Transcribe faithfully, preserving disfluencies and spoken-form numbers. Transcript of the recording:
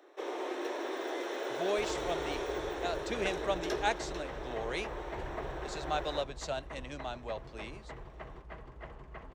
voice from the, uh, to him from the excellent glory. This is my beloved Son, in whom I'm well pleased.